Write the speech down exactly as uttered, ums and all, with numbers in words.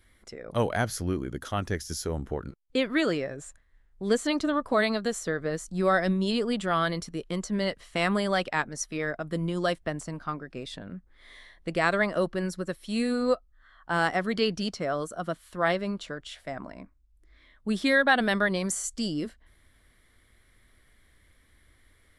too. Oh, absolutely. The context is so important. It really is. Listening to the recording of this service, you are immediately drawn into the intimate, family-like atmosphere of the New Life Benson congregation. The gathering opens with a few uh, everyday details of a thriving church family. We hear about a member named Steve.